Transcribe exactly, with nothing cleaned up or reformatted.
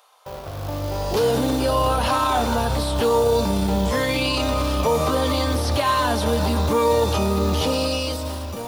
Wearing your heart like a stolen dream, opening skies with your broken keys.